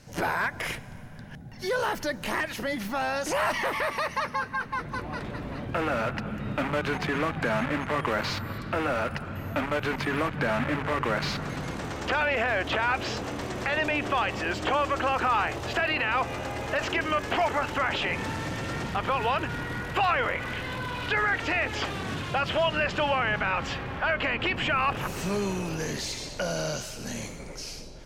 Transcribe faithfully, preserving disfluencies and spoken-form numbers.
Back? You'll have to catch me first! Alert. Emergency lockdown in progress. Alert. Emergency lockdown in progress. Tally ho, chaps. Enemy fighters, twelve o'clock high. Steady now. Let's give them a proper thrashing. I've got one. Firing. Direct hit. That's one less to worry about. Okay, keep sharp. Foolish Earthlings.